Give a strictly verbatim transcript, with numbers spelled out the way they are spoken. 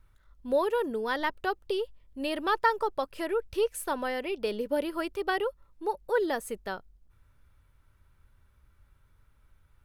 ମୋର ନୂଆ ଲାପ୍‌ଟପ୍‌ଟି ନିର୍ମାତାଙ୍କ ପକ୍ଷରୁ ଠିକ୍ ସମୟରେ ଡେଲିଭରି ହୋଇଥିବାରୁ ମୁଁ ଉଲ୍ଲସିତ।